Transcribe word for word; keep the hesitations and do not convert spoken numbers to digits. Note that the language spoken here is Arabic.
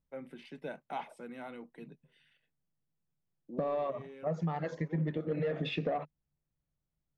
فاهم، في الشتاء احسن يعني وكده. اه، و اسمع ناس كتير بتقول ان هي في الشتاء احسن.